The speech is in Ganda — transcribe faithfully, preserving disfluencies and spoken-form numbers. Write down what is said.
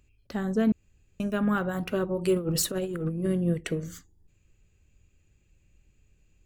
Tanzania esingamu abantu aboogera Oluswayiri olunyuunyuutuvu.